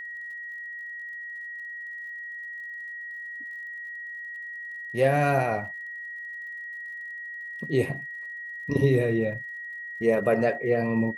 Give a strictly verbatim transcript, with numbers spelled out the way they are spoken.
Ya, iya, iya, iya. Ya banyak yang